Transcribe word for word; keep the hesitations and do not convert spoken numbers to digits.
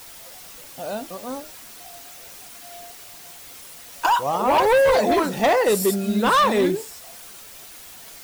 Uh uh. Wow, his head been nice.